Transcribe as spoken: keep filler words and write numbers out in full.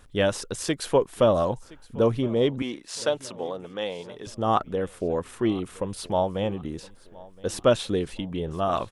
Yes, a six-foot fellow, though he may be sensible in the main, is not therefore free from small vanities, especially if he be in love.